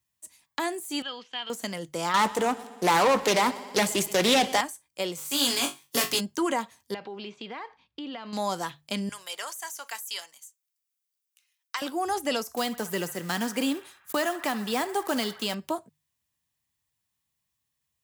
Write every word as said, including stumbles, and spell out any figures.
han sido usados en el teatro, la ópera, las historietas, el cine, la pintura, la publicidad y la moda en numerosas ocasiones. Algunos de los cuentos de los hermanos Grimm fueron cambiando con el tiempo